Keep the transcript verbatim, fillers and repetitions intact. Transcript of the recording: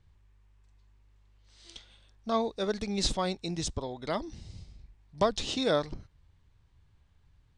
Now everything is fine in this program, but here